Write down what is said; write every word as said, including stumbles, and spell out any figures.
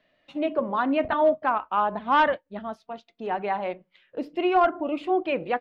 शैक्षणिक मान्यताओं का आधार यहाँ स्पष्ट किया गया है। स्त्री और पुरुषों के